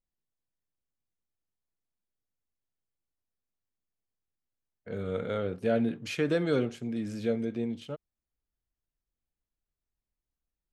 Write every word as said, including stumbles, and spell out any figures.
Ee, evet yani bir şey demiyorum şimdi izleyeceğim dediğin için.